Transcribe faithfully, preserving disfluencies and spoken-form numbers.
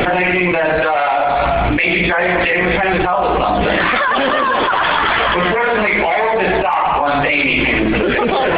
thinking that uh, maybe James was trying to tell us something. Unfortunately, all of this stopped once Amy came into the picture.